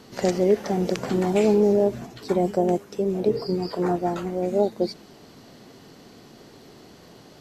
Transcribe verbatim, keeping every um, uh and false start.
rikaza ritandukanye aho bamwe bagiraga bati muri Guma Guma abantu baba baguze